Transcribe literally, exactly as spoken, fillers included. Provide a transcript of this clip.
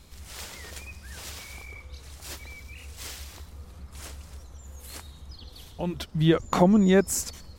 Und wir kommen jetzt